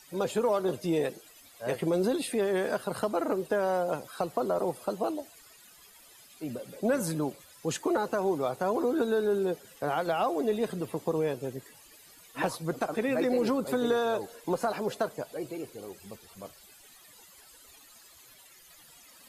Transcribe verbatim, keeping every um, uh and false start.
مشروع الاغتيال يا اخي ما نزلش في اخر خبر نتاع خلف الله رؤوف خلف الله نزلوا وشكون عطاه له؟ عطاه له العاون اللي يخدم في القرويات هذيك حسب التقرير اللي موجود في المصالح المشتركه. اي تاريخ يا رؤوف بالضبط خبر